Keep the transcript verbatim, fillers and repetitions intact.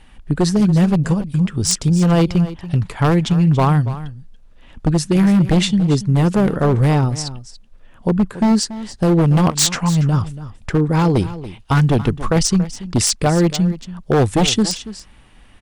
because they never got into a stimulating, encouraging environment, because their ambition was never aroused, or because they were not strong enough to rally under depressing, discouraging, or vicious